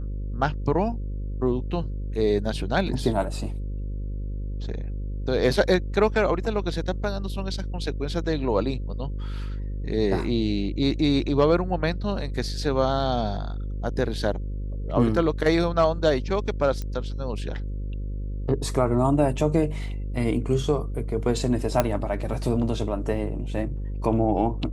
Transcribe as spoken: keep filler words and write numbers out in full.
más pro productos eh, nacionales. Nacionales, sí. Sí. Entonces, esa, eh, creo que ahorita lo que se están pagando son esas consecuencias del globalismo, ¿no? Eh, ah. y, y, y, y va a haber un momento en que sí se va a aterrizar. Ahorita mm. lo que hay es una onda de choque para sentarse a negociar. Es claro, una onda de choque eh, incluso eh, que puede ser necesaria para que el resto del mundo se plantee, no sé, cómo